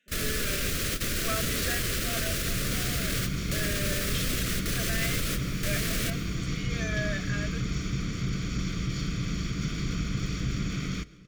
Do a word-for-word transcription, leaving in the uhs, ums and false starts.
voir des jeunes qui vont à leurs enfants euh, juste du travail, euh, orientés euh, à l'autre